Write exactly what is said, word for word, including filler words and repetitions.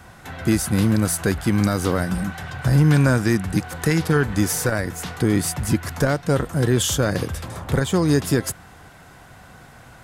Песня именно с таким названием. А именно «The Dictator Decides», то есть «Диктатор решает». Прочел я текст.